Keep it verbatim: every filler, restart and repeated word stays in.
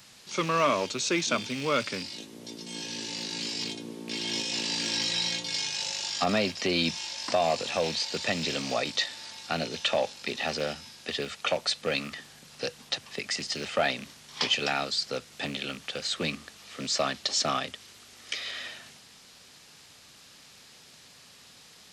for morale to see something working. I made the bar that holds the pendulum weight, and at the top it has a bit of clock spring that fixes to the frame, which allows the pendulum to swing from side to side.